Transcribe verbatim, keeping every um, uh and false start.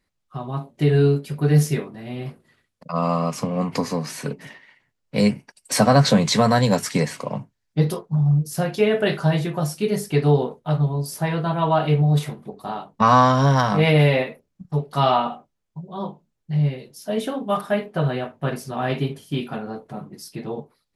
ハマってる曲ですよね。ああ、そう、ほんとそうっす。え、サカナクション一番何が好きですか？えっと、うん最近はやっぱり怪獣が好きですけど、あの、さよならはエモーションとか、あえー、とか、まあ、えー最初、まあ、入ったのはやっぱりそのアイデンティティからだったんですけど、